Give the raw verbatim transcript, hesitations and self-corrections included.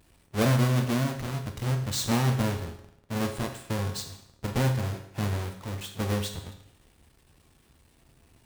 When we again got to take a small building, and we fought fiercely. The breakout had, of course, the worst of it.